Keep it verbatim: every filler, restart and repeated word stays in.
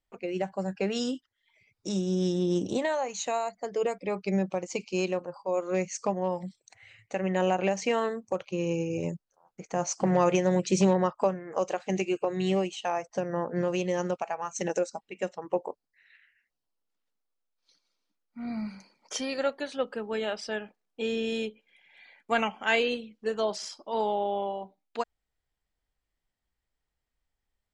porque vi las cosas que vi. Y, y nada, y ya a esta altura creo que me parece que lo mejor es como terminar la relación, porque te estás como abriendo muchísimo más con otra gente que conmigo y ya esto no, no viene dando para más en otros aspectos tampoco. Mm, Sí, creo que es lo que voy a hacer. Y bueno, hay de dos. O